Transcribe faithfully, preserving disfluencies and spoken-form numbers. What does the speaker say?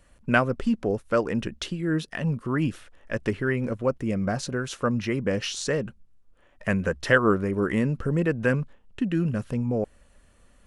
Now the people fell into tears and grief at the hearing of what the ambassadors from Jabesh said, and the terror they were in permitted them to do nothing more.